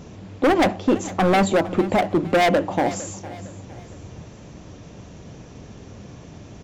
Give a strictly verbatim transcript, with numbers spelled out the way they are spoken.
Don't have kids unless you are prepared to bear the cost.